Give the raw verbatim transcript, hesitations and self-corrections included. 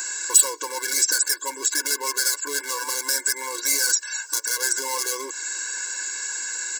Los automovilistas que el combustible volverá a fluir normalmente en unos días a través de un oleoducto